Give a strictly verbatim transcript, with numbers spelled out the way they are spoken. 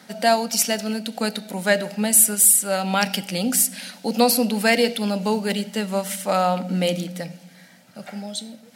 Детайл от изследването, което проведохме с MarketLinks относно доверието на българите в медиите. Ако може...